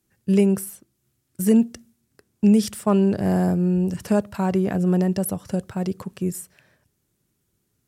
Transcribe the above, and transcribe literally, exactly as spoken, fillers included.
Links sind nicht von ähm, Third Party, also man nennt das auch Third Party Cookies,